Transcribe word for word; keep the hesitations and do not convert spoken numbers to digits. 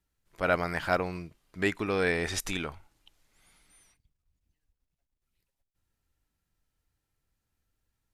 para manejar un vehículo de ese estilo.